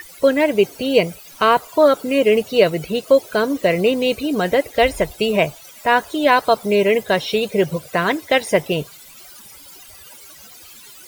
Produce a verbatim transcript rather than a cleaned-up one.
पुनर्वित्तीयन आपको अपने ऋण की अवधि को कम करने में भी मदद कर सकती है ताकि आप अपने ऋण का शीघ्र भुगतान कर सकें।